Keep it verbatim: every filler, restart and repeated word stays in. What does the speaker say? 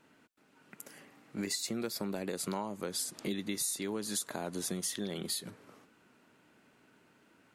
Vestindo as sandálias novas, ele desceu as escadas em silêncio.